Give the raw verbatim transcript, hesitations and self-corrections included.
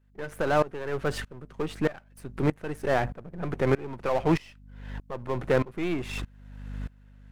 يا اسطى القهوه دي غريبه فشخ، كان بتخش تلاقي ستمية فارس قاعد. طب يا جدعان بتعملوا ايه؟ ما بتروحوش؟ ما ب- ما بتعملوا فيش.